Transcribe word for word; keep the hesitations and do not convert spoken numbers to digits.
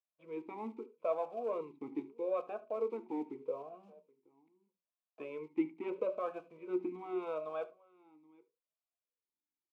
mesmo tava, tava voando, porque ele ficou até fora da Copa, então tem, tem que ter essa sorte assim de não, não é